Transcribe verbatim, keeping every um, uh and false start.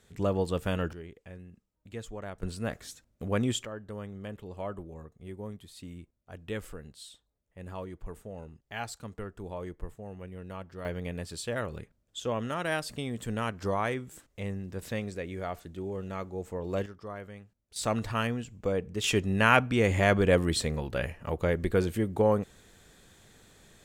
levels of energy. And guess what happens next? When you start doing mental hard work, you're going to see a difference in how you perform as compared to how you perform when you're not driving it necessarily. So I'm not asking you to not drive in the things that you have to do or not go for leisure driving sometimes, but this should not be a habit every single day, okay? Because if you're going